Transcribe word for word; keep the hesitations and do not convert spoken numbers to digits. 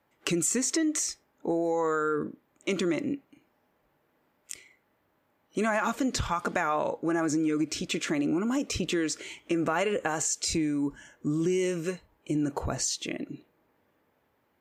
consistent or intermittent? You know, I often talk about when I was in yoga teacher training, one of my teachers invited us to live in the question.